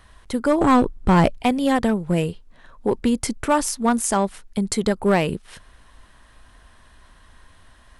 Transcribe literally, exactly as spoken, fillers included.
To go out by any other way would be to thrust oneself into the grave.